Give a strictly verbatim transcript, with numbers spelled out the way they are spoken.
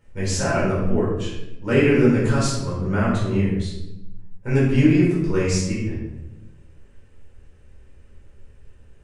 They sat on the porch later than the custom of the mountaineers, and the beauty of the place deepened.